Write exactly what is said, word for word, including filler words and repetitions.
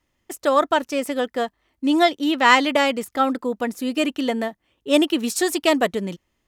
Store പർച്ചേസുകൾക്ക് നിങ്ങൾ ഈ valid ആയ ഡിസ്കൗണ്ട് കൂപ്പൺ സ്വീകരിക്കില്ലെന്ന് എനിക്ക് വിശ്വസിക്കാൻ പറ്റുന്നില്ല.